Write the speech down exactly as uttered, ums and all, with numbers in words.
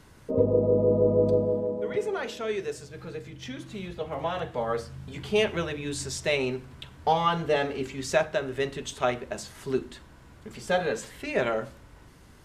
The reason I show you this is because if you choose to use the harmonic bars, you can't really use sustain on them if you set them the vintage type as flute. If you set it as theater,